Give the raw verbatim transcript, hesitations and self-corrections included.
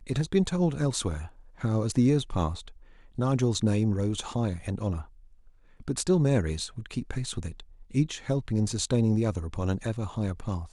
It has been told elsewhere how, as the years passed, Nigel's name rose higher in honour, but still Mary's would keep pace with it, each helping and sustaining the other upon an ever higher path.